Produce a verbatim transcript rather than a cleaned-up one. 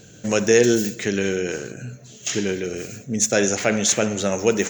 modèle que le, que le, le ministère des Affaires municipales nous envoie, des